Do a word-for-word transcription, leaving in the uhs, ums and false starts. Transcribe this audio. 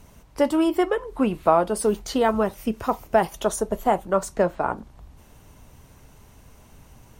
Dydw i ddim yn gwybod os wyt ti am werthu popeth dros y bythefnos gyfan.